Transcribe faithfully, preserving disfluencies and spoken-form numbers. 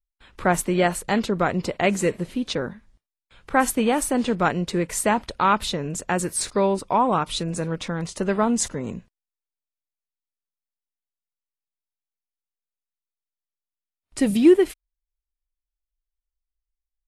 Press the Yes Enter button to exit the feature. Press the Yes Enter button to accept options as it scrolls all options and returns to the Run screen. To view the